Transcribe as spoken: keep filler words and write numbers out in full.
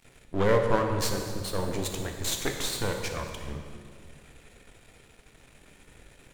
whereupon he sent some soldiers to make a strict search after him.